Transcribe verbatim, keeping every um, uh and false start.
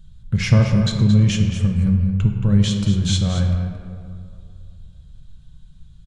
A sharp exclamation from him took Bryce to his side.